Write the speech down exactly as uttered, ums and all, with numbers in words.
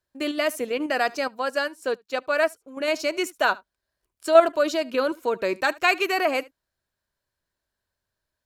दिल्ल्या सिलिंडराचें वजन सदचे परस उणेंशें दिसता. चड पयशे घेवन फटयतात काय कितें रे हे?